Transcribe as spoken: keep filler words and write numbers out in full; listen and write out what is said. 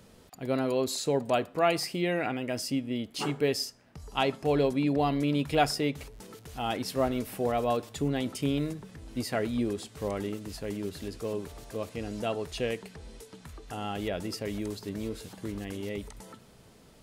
I'm gonna go sort by price here, and I can see the cheapest iPolo V one Mini Classic uh, is running for about two nineteen. These are used, probably. These are used. Let's go go ahead and double check. Uh, yeah, these are used. The news at three ninety-eight.